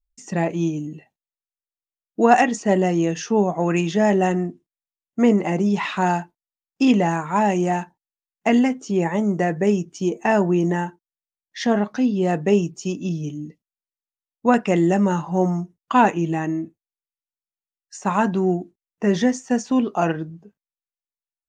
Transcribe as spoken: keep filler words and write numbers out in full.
إسرائيل. وأرسل يشوع رجالا من أريحة إلى عاية التي عند بيت آونة شرقي بيت إيل، وكلمهم قائلا: اصعدوا تجسسوا الأرض.